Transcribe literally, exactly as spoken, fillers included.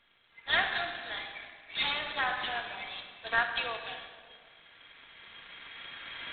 Nurse on select. Pray without ceremony, without the order.